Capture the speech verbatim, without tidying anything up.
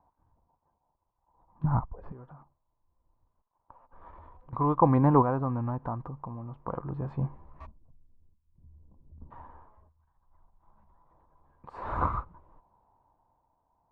Ah, pues sí, ¿verdad? Yo creo que conviene en lugares donde no hay tanto, como en los pueblos y así.